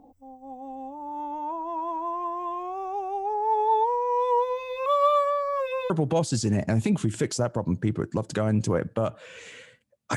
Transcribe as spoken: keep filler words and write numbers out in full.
Bosses in it, and I think if we fix that problem, people would love to go into it, but